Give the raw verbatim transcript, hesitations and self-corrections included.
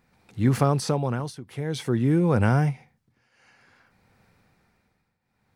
You found someone else who cares for you, and I...